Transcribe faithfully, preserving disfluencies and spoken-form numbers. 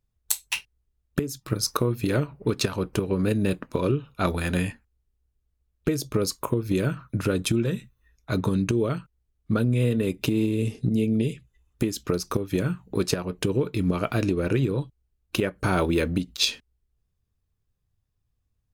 Peace Proscovia ochako tuko me netball awene. Peace Proscovia Dragule Agondua ma ng'ene ki nying ni Peace Proscovia ochako tuko i mwaka alip aryo ki apar wi abic.